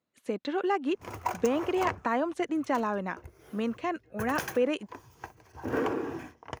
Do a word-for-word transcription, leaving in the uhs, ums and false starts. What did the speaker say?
ᱥᱮᱴᱮᱨᱚᱜ ᱞᱟᱹᱜᱤᱫ ᱵᱮᱝᱠ ᱨᱮᱭᱟᱜ ᱛᱟᱭᱚᱢ ᱥᱮᱫ ᱤᱧ ᱪᱟᱞᱟᱣ ᱮᱱᱟ, ᱢᱮᱱᱠᱷᱟᱱ ᱚᱲᱟᱜ ᱯᱮᱨᱮᱡ